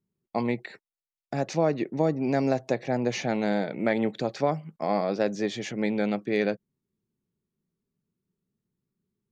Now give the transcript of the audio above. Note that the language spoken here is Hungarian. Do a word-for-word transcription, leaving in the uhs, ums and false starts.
amik hát vagy, vagy nem lettek rendesen megnyugtatva az edzés és a mindennapi élet.